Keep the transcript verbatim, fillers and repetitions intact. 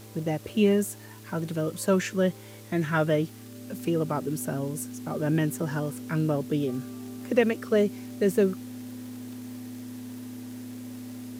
with their peers, how they develop socially, and how they feel about themselves. It's about their mental health and well-being. Academically, there's a